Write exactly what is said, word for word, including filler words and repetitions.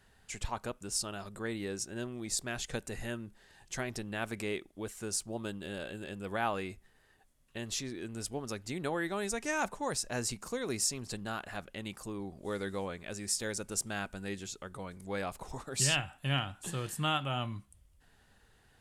to talk up this son, how great he is. And then we smash cut to him trying to navigate with this woman in, in, in the rally. And she and this woman's like, do you know where you're going? He's like, yeah, of course. As he clearly seems to not have any clue where they're going as he stares at this map and they just are going way off course. Yeah, yeah. So it's not... um.